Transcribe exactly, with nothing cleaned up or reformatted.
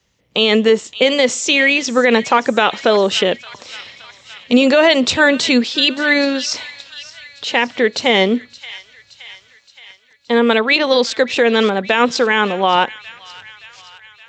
And this in this series, we're going to talk about fellowship. And you can go ahead and turn to Hebrews chapter ten. And I'm going to read a little scripture, and then I'm going to bounce around a lot.